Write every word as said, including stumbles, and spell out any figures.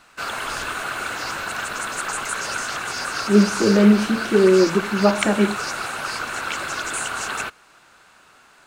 Oui, c'est magnifique euh, de pouvoir s'arrêter.